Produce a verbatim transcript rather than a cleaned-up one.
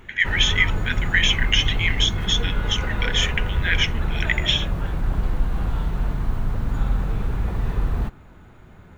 can be received by the research teams themselves or by suitable national bodies.